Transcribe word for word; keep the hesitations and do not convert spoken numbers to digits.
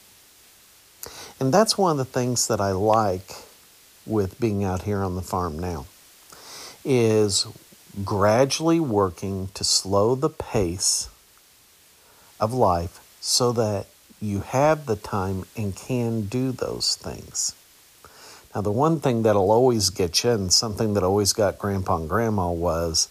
And that's one of the things that I like with being out here on the farm now, is gradually working to slow the pace of life so that you have the time and can do those things. Now, the one thing that'll always get you, and something that always got Grandpa and Grandma, was